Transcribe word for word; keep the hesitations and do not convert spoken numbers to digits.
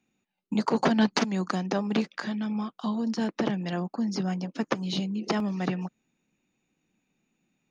Ni koko natumiye Uganda muri Kanama aho nzataramira abakunzi banjye mfatanyije n'ibyamamare mu